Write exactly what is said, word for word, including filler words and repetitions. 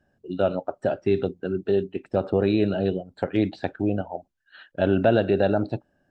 البلدان، وقد تأتي ضد الدكتاتوريين أيضا تعيد تكوينهم. البلد إذا لم تكن